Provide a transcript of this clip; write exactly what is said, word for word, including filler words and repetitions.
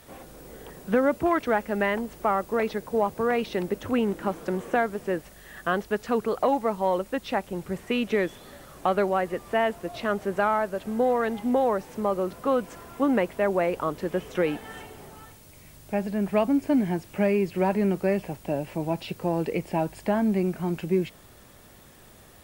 The report recommends far greater cooperation between customs services and the total overhaul of the checking procedures. Otherwise, it says the chances are that more and more smuggled goods will make their way onto the streets. President Robinson has praised Radio na Gaeltachta for what she called its outstanding contribution